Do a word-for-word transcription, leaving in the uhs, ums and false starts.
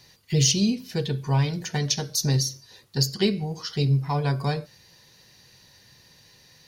Regie führte Brian Trenchard-Smith, das Drehbuch schrieben Paula Gold